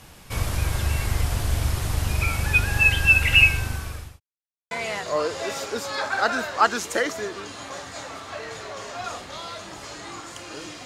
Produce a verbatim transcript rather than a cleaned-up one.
Oh, it's, it's, I just I just tasted it.